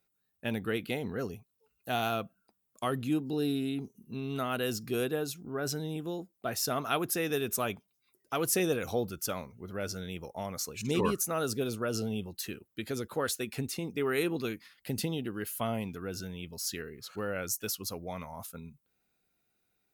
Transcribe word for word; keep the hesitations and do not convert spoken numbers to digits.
and a great game, really. Uh, arguably not as good as Resident Evil by some. I would say that it's like, I would say that it holds its own with Resident Evil, honestly. Sure. Maybe it's not as good as Resident Evil two, because of course they continue, they were able to continue to refine the Resident Evil series, whereas this was a one-off and